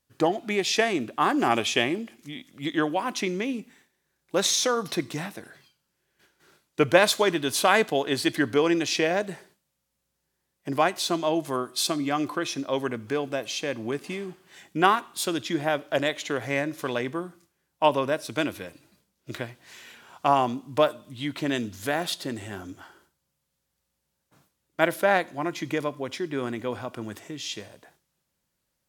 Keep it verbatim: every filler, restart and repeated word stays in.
Don't be ashamed. I'm not ashamed. You're watching me. Let's serve together. The best way to disciple is if you're building a shed, invite some over, some young Christian over to build that shed with you. Not so that you have an extra hand for labor, although that's a benefit, okay? Um, but you can invest in him. Matter of fact, why don't you give up what you're doing and go help him with his shed?